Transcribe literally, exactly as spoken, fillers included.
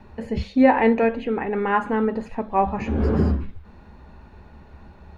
es sich hier eindeutig um eine Maßnahme des Verbraucherschutzes.